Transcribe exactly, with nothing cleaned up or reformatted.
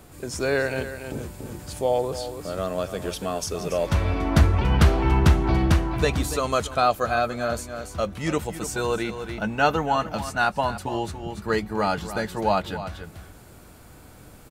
it's there and it, it's flawless. I don't know, I think your smile says it all. Thank you so much, Kyle, for having us. A beautiful facility, another one of Snap-on Tools' great garages. Thanks for watching.